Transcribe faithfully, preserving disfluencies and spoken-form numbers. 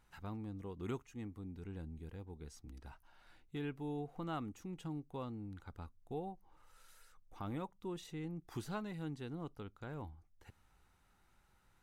다방면으로 노력 중인 분들을 연결해 보겠습니다. 일부 호남, 충청권 가봤고 광역도시인 부산의 현재는 어떨까요?